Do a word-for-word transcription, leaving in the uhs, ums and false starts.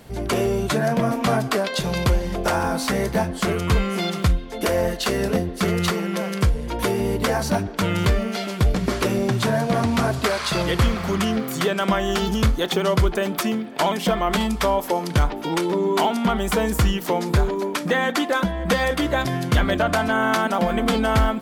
Yedin kunim tiye na mayehi ye chero botentim on shama min to from da on ma min sensi from da Debi da debi da ya me dada na na woni mi na